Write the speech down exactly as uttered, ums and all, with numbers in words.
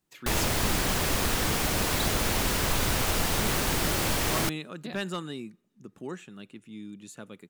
three seconds. I mean, it depends yeah. on the, the portion. Like if you just have like a